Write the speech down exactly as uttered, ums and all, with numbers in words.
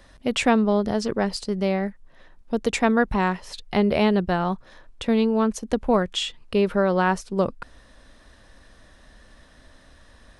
It trembled as it rested there, but the tremor passed, and Annabel, turning once at the porch, gave her a last look.